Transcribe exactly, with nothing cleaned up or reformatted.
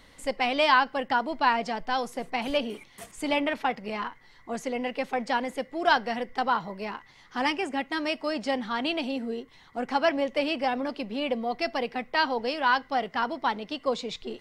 से पहले आग पर काबू पाया जाता, उससे पहले ही सिलेंडर फट गया और सिलेंडर के फट जाने से पूरा घर तबाह हो गया। हालांकि इस घटना में कोई जनहानि नहीं हुई और खबर मिलते ही ग्रामीणों की भीड़ मौके पर इकट्ठा हो गई और आग पर काबू पाने की कोशिश की।